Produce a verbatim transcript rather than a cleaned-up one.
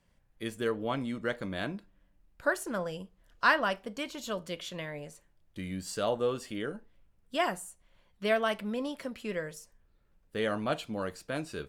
Is there one you'd recommend? Personally, I like the digital dictionaries. Do you sell those here? Yes, they're like mini computers. They are much more expensive.